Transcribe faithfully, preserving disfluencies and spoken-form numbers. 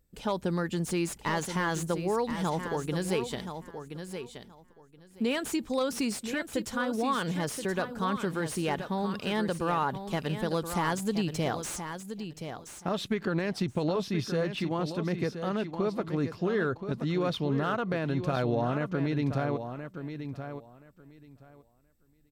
health emergencies, as has the World Health Organization. Nancy Pelosi's trip to Taiwan has stirred up controversy at home and abroad. Kevin Phillips has the details. House Speaker Nancy Pelosi said she wants to make it unequivocally clear that the U S will not abandon Taiwan after meeting Taiwan.